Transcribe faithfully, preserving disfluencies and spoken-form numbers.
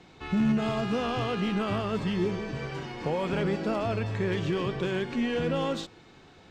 Nada ni nadie podrá evitar que yo te quiera.